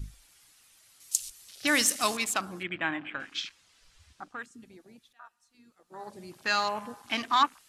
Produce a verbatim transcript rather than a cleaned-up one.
There is always something to be done in church. A person to be reached out to, a role to be filled, and often